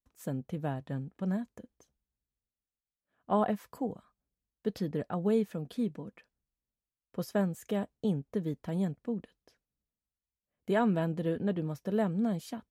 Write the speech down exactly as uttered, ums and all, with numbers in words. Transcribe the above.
motsatsen till världen på nätet. A F K betyder Away from Keyboard. På svenska inte vid tangentbordet. Det använder du när du måste lämna en chatt